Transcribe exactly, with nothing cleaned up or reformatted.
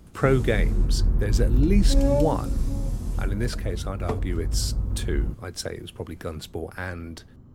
pro games, there's at least one, and in this case I'd argue it's two. I'd say it was probably Gunsport and